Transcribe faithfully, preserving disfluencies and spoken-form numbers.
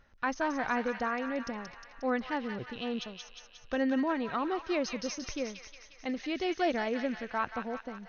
I saw her either dying or dead, or in heaven with the angels. But in the morning all my fears had disappeared, and a few days later I even forgot the whole thing.